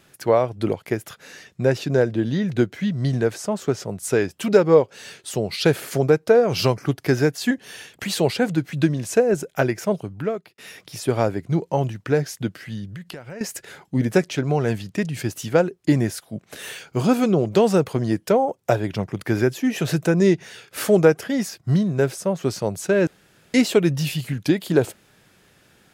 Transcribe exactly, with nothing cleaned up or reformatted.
Histoire de l'Orchestre national de Lille depuis mille neuf cent soixante-seize. Tout d'abord, son chef fondateur, Jean-Claude Casatsu, puis son chef depuis deux mille seize, Alexandre Bloch, qui sera avec nous en duplex depuis Bucarest, où il est actuellement l'invité du festival Enescu. Revenons dans un premier temps, avec Jean-Claude Casatsu, sur cette année fondatrice, mille neuf cent soixante-seize, et sur les difficultés qu'il a